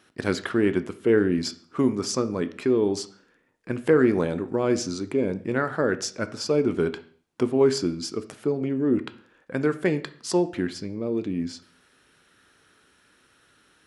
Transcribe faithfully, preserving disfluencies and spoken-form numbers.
It has created the fairies, whom the sunlight kills, and fairyland rises again in our hearts at the sight of it, the voices of the filmy root, and their faint, soul-piercing melodies.